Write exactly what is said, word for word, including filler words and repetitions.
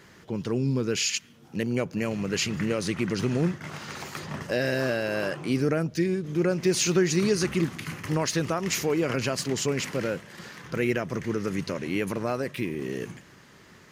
Contra uma das, na minha opinião, uma das cinco melhores equipas do mundo. Uh, e durante, durante esses dois dias aquilo que nós tentámos foi arranjar soluções para, para ir à procura da vitória. E a verdade é que